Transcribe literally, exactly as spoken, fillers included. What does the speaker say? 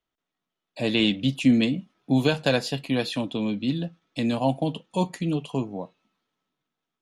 Elle est bitumée, ouverte à la circulation automobile et ne rencontre aucune autre voie.